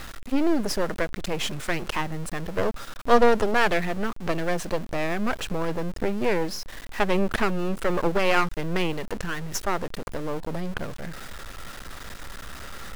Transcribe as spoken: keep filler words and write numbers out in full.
He knew the sort of reputation Frank had in Centreville, although the latter had not been a resident there much more than three years, having come from away off in Maine at the time his father took the local bank over.